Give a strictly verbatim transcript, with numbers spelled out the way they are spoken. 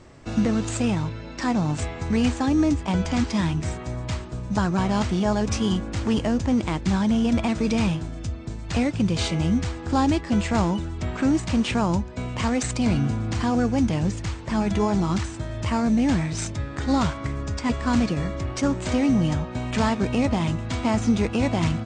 Boat Sale, Tunnels, Reassignments and Tent Tags. By right off the L O T, we open at nine A M every day. Air conditioning, climate control, cruise control, power steering, power windows, power door locks, power mirrors, clock, tachometer, tilt steering wheel, driver airbag, passenger airbag.